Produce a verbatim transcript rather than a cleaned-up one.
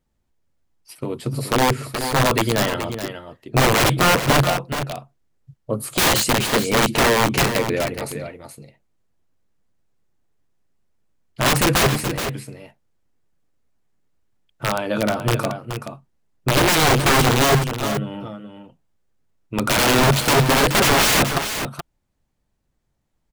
そう、ちょっとそういう服装はできないなっていう。でも割と、なんか、なんか、お付き合いしてる人に影響を受けるタイプではありますではありますね。合わせるタイプですね。ですね。はい、だから、なんか、なんか、まあ、今の表現は、あの、あの、まあ、柄の人に言われたら、